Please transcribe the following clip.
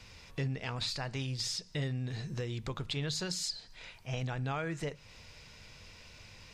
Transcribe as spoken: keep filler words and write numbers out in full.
in our studies in the book of Genesis, and I know that